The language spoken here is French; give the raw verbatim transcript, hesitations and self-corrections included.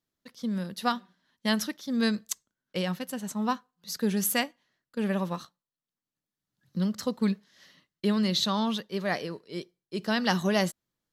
Qui me, tu vois, il y a un truc qui me... Et en fait, ça, ça s'en va, puisque je sais que je vais le revoir. Donc, trop cool. Et on échange, et voilà. Et, et, et quand même, la relation